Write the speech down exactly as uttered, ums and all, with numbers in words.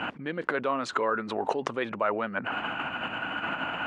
Mimic Adonis gardens were cultivated by women.